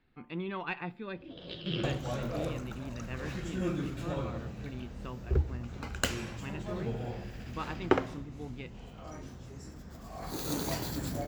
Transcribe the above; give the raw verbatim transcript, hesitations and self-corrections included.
And you know, I, I feel like the E and the E that never are pretty self-explanatory, but I think some people get